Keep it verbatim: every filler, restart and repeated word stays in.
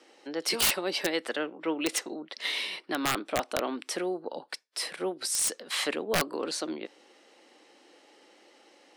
Det tycker ja. jag är ett roligt ord när man pratar om tro och trosfrågor som ju